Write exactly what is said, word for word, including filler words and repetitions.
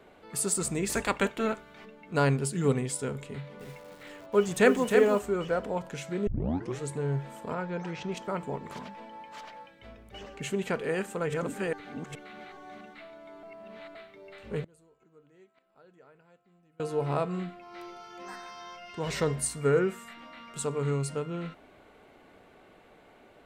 Ist das das nächste Kapitel? Nein, das übernächste, okay. Und die Tempofehler für wer braucht Geschwindigkeit? Das ist eine Frage, die ich nicht beantworten kann. Geschwindigkeit elf, vielleicht ja fehlt. Wenn ich mir so überlege, all die Einheiten, die wir so haben, du hast schon zwölf, bist aber höheres Level.